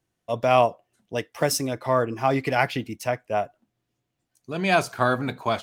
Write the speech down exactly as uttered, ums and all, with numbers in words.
about like pressing a card and how you could actually detect that. Let me ask Carvin a question.